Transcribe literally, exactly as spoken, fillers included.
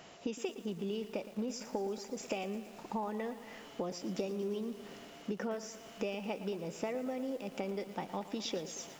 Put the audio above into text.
He said he believed that Miz Ho's stamp honour was genuine because there had been a ceremony attended by officials.